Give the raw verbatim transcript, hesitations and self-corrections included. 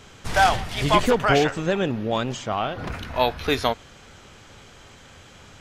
Down. Keep Did you kill both of them in one shot? Oh, please don't.